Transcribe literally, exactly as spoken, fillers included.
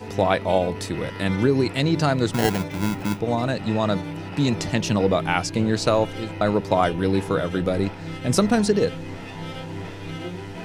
apply all to it. And really, anytime there's more than three people on it, you want to be intentional about asking yourself, is my reply really for everybody? And sometimes it is.